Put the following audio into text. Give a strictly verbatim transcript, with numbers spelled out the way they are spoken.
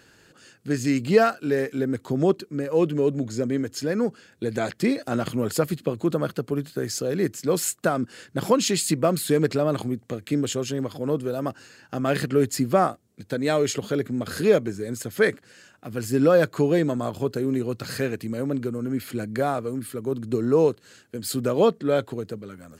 וזה הגיע למקומות מאוד מאוד מוגזמים אצלנו. לדעתי, אנחנו על סף התפרקות המערכת הפוליטית הישראלית. לא סתם. נכון שיש סיבה מסוימת למה אנחנו מתפרקים בשלוש שנים האחרונות, ולמה המערכת לא יציבה. נתניהו יש לו חלק מכריע בזה, אין ספק. אבל זה לא היה קורה אם המערכות היו נראות אחרת. אם היו מנגנוני מפלגה, והיו מפלגות גדולות ומסודרות, לא היה קורה את הבלגן הזה.